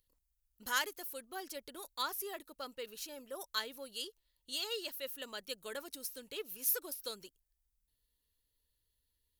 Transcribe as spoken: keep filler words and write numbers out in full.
భారత ఫుట్బాల్ జట్టును ఆసియాడ్కు పంపే విషయంలో ఐఓఏ, ఏఐఎఫ్ఎఫ్ల మధ్య గొడవ చూస్తుంటే విసుగొస్తోంది.